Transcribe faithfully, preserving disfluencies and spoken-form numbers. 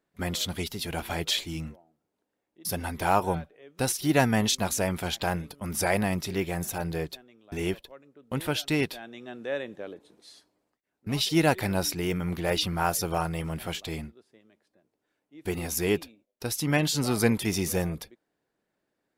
Menschen richtig oder falsch liegen, sondern darum, dass jeder Mensch nach seinem Verstand und seiner Intelligenz handelt, lebt und versteht. Nicht jeder kann das Leben im gleichen Maße wahrnehmen und verstehen. Wenn ihr seht, dass die Menschen so sind, wie sie sind,